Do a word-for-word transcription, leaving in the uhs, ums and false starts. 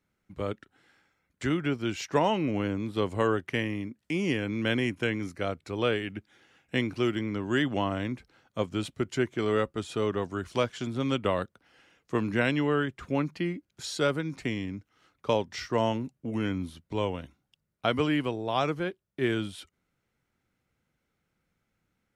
But due to the strong winds of Hurricane Ian, many things got delayed, including the rewind of this particular episode of Reflections in the Dark from January twenty seventeen called Strong Winds Blowing. I believe a lot of it is